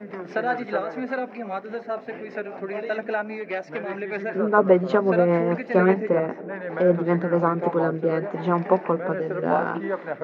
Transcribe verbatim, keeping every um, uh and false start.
Sir आज इजलास में सर आपकी महादर साहब से कोई सर थोड़ी तलब कलामी हुई गैस के मामले पे sir? Vabbè, diciamo che effettivamente è diventato pesante poi l'ambiente, diciamo un po' colpa del